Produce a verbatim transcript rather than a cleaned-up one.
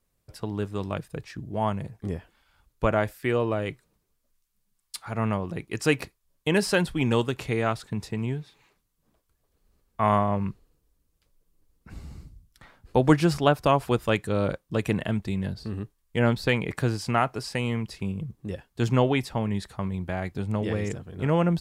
to live the life that you wanted. Yeah. But I feel like, I don't know, like, it's like, in a sense, we know the chaos continues. Um, but we're just left off with like a, like an emptiness. Mm-hmm. You know what I'm saying? Because it's not the same team. Yeah. There's no way Tony's coming back. There's no yeah, way. You know what I'm